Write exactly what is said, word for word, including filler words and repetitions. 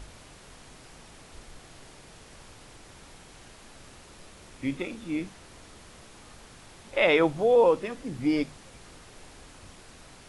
Entendi. É, eu vou... Eu tenho que ver.